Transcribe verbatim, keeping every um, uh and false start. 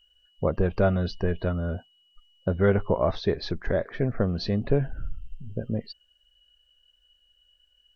what they've done is they've done a, a vertical offset subtraction from the center. That makes